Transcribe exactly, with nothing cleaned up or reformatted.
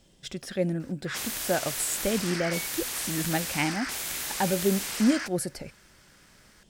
Unterstützerinnen und Unterstützer auf Steady. Leider gibt es dieses Mal keine. Aber wenn ihr große Töchter